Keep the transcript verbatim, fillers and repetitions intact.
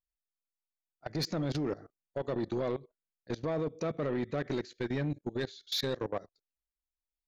Aquesta mesura, poc habitual, es va adoptar per evitar que l'expedient pogués ser robat.